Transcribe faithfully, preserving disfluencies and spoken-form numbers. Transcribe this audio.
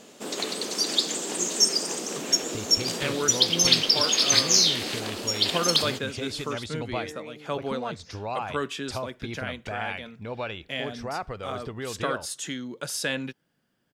And we're stealing part of part of like the, this first movie is that like Hellboy like, like approaches like the giant dragon, nobody and, or Trapper though uh, is the real starts deal. to ascend